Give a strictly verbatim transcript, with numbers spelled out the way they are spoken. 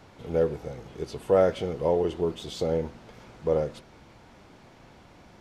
and everything. It's a fraction. It always works the same, but I